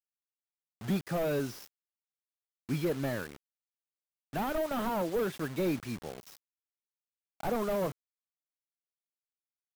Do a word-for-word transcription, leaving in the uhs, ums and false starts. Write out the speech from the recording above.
because we get married. Now, I don't know how it works for gay peoples. I don't know if